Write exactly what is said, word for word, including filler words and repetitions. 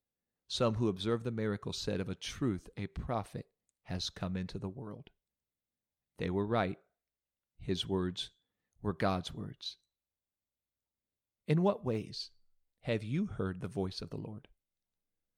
Some who observed the miracle said, "Of a truth, a prophet has come into the world." They were right. His words were God's words. In what ways have you heard the voice of the Lord?